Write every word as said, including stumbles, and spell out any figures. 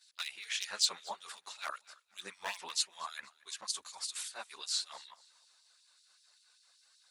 I hear she had some wonderful claret, really marvelous wine, which must have cost a fabulous sum.